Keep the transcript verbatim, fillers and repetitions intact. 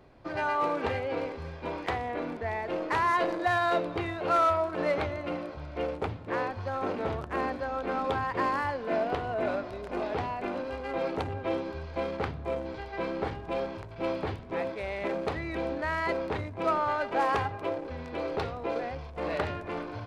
Lonely, and that I love you only. I don't know, I don't know why I love you, but I do. I can't sleep nights because I